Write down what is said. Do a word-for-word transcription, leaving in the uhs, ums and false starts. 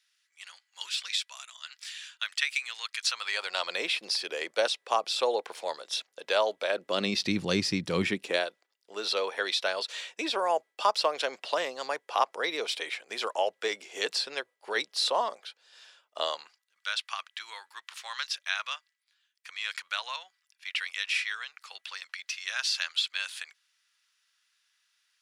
you know, mostly spot on. I'm taking a look at some of the other nominations today. Best Pop Solo Performance. Adele, Bad Bunny, Steve Lacy, Doja Cat, Lizzo, Harry Styles. These are all pop songs I'm playing on my pop radio station. These are all big hits, and they're great songs. Um, Best Pop Duo or Group Performance. ABBA, Camila Cabello, featuring Ed Sheeran, Coldplay and B T S, Sam Smith, and